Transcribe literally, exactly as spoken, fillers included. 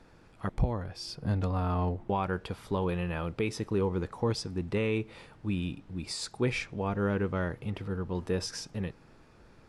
are porous and allow water to flow in and out. Basically, over the course of the day, we we squish water out of our intervertebral discs, and it